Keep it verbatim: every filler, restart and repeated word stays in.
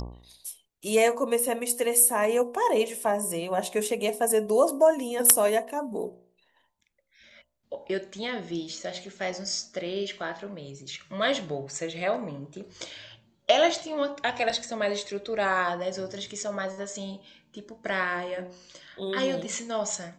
E aí eu comecei a me estressar e eu parei de fazer. Eu acho que eu cheguei a fazer duas bolinhas só e acabou. Eu tinha visto, acho que faz uns três, quatro meses, umas bolsas realmente. Elas tinham aquelas que são mais estruturadas, outras que são mais assim, tipo praia. Aí eu Uhum. disse, nossa,